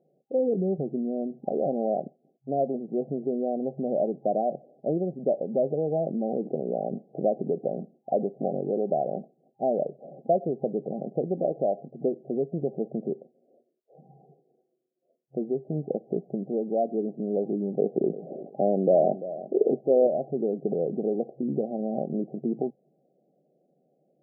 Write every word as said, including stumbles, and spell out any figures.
Oh, no fucking man. I got a lot. Now everyone's listening's gonna yawn. I'm listening to edit that out. And even if it does get a lot, no one's gonna yawn. So that's a good thing. I just want a little balance. Alright. Back to the subject at hand. Take the back off. Positions of assistant to Positions assistant who are graduating from the local university. And, uh, it's, uh, I figured I'd give it a, give it a look for you to hang out and meet some people.